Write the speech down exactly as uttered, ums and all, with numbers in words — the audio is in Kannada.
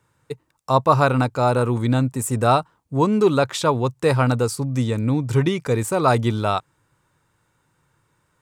ಅಪಹರಣಕಾರರು ವಿನಂತಿಸಿದ ಒಂದು ಲಕ್ಷ ಒತ್ತೆಹಣದ ಸುದ್ದಿಯನ್ನು ದೃಢೀಕರಿಸಲಾಗಿಲ್ಲ.